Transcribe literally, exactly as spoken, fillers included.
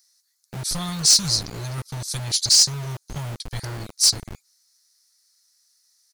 In the final season, Liverpool finished a single point behind City.